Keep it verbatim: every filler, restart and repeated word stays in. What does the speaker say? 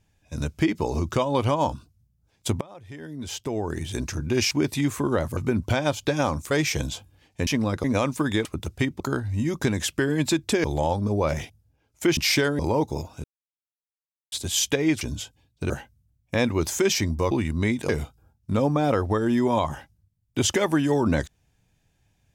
and the people who call it home. It's about hearing the stories and traditions with you forever have been passed down for generations, and like unforgettable with the people, you can experience it too along the way. Fish sharing local, the stations that are, and with Fishing Book you meet too, no matter where you are. Discover your next